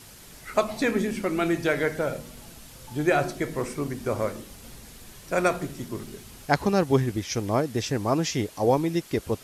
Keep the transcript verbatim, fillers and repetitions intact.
সবচেয়ে বেশি সম্মানের জায়গাটা যদি আজকে প্রশ্নবিদ্ধ হয় তাহলে আপনি কি করবেন? এখন আর বহির্বিশ্ব নয়, দেশের মানুষই আওয়ামী লীগকে